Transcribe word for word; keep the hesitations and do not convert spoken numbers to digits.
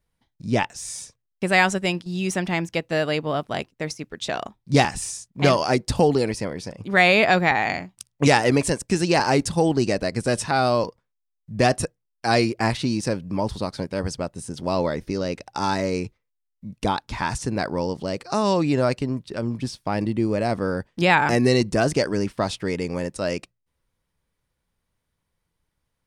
Yes. Because I also think you sometimes get the label of like, they're super chill. Yes. And, no, I totally understand what you're saying. Right? Okay. Yeah, it makes sense. Because, yeah, I totally get that. Because that's how, that's, I actually used to have multiple talks with my therapist about this as well, where I feel like I got cast in that role of like, oh, you know, I can, I'm just fine to do whatever. Yeah. And then it does get really frustrating when it's like,